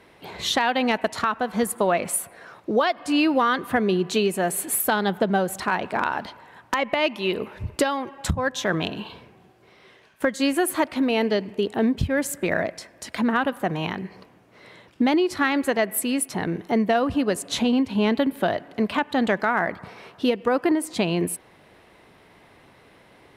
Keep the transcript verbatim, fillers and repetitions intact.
shouting at the top of his voice, "What do you want from me, Jesus, Son of the Most High God? I beg you, don't torture me." For Jesus had commanded the impure spirit to come out of the man. Many times it had seized him, and though he was chained hand and foot and kept under guard, he had broken his chains